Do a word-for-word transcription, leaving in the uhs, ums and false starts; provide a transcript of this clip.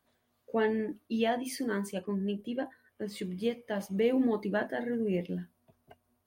Quan hi ha dissonància cognitiva, el subjecte es veu motivat a reduir-la.